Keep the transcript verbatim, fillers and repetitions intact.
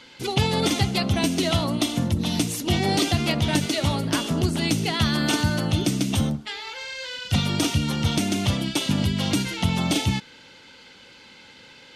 Смуток як прокльон, смуток як прокльон, ах, музикант.